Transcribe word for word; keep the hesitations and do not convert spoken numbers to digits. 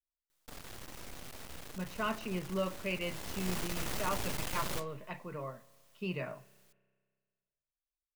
Machachi is located to the south of the capital of Ecuador, Quito.